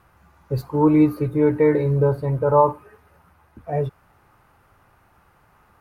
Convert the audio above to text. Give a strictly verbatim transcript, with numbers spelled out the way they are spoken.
The school is situated in the centre of Ashdown.